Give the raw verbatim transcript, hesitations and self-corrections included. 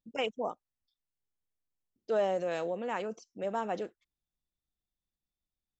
被迫。对对，我们俩又没办法，就